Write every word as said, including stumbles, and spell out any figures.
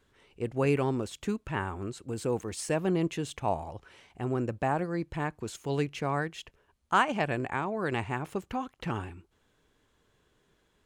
It weighed almost two pounds, was over seven inches tall, and when the battery pack was fully charged, I had an hour and a half of talk time.